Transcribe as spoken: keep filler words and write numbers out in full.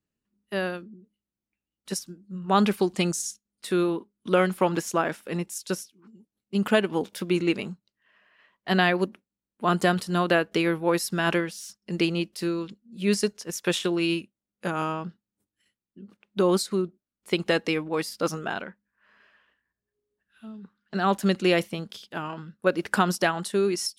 uh, just wonderful things to learn from this life, and it's just incredible to be living. And I would want them to know that their voice matters, and they need to use it, especially uh, those who think that their voice doesn't matter. Um, and ultimately, I think um, what it comes down to is